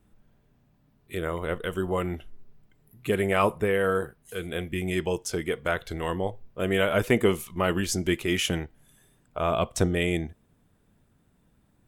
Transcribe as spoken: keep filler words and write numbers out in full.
you know, everyone getting out there and, and being able to get back to normal. I mean, I, I think of my recent vacation uh, up to Maine.